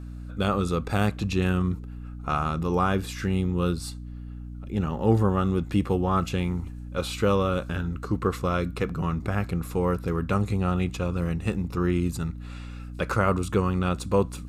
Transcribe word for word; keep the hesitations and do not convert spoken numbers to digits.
That was a packed gym. Uh, the live stream was, you know, overrun with people watching. Estrella and Cooper Flagg kept going back and forth. They were dunking on each other and hitting threes, and the crowd was going nuts. Both